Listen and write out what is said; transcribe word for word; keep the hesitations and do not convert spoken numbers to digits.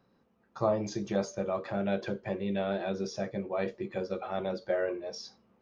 Klein suggests that Elkanah took Peninnah as a second wife because of Hannah's barrenness.